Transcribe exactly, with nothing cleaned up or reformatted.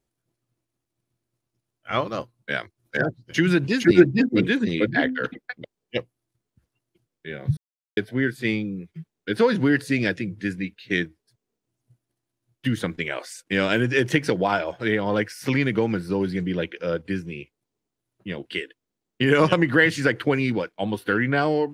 I don't know. Yeah, yeah. She was a Disney, was a Disney, a Disney actor. Yep. You know, it's weird seeing. It's always weird seeing. I think Disney kids do something else. You know, and it, it takes a while. You know, like Selena Gomez is always gonna be like a Disney, you know, kid. You know, yeah. I mean, granted, she's like twenty, what, almost thirty now, or